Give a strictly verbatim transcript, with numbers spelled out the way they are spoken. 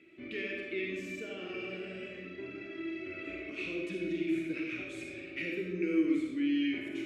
Get inside. Hard to leave the house. Heaven knows we've